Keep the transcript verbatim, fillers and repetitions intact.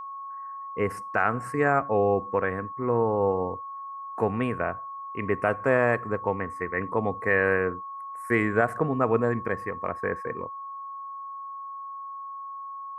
estancia o, por ejemplo, comida, invitarte de comer, si ven como que, si das como una buena impresión, por así decirlo.